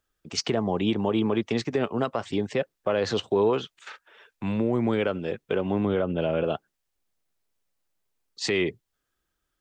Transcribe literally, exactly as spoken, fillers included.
que es que era morir, morir, morir. Tienes que tener una paciencia para esos juegos pf, muy, muy grande, pero muy, muy grande, la verdad. Sí,